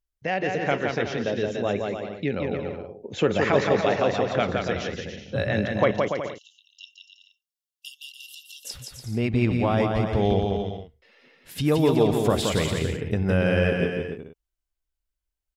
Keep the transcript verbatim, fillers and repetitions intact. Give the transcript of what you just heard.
That is a conversation that is like, you know, sort of a household by household conversation, and quite, quite. Maybe why people feel a little frustrated in the